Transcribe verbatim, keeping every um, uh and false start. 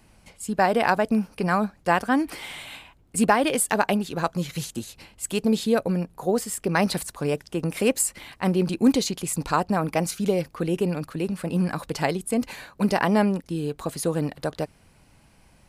Sie beide arbeiten genau daran. Sie beide ist aber eigentlich überhaupt nicht richtig. Es geht nämlich hier um ein großes Gemeinschaftsprojekt gegen Krebs, an dem die unterschiedlichsten Partner und ganz viele Kolleginnen und Kollegen von Ihnen auch beteiligt sind. Unter anderem die Professorin Doktor